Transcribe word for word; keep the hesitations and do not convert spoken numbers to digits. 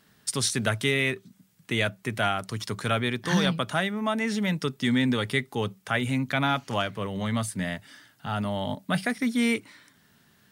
としてだけでやってた時と比べると、はい、やっぱタイムマネジメントっていう面では結構大変かなとはやっぱり思いますね。あの、まあ、比較的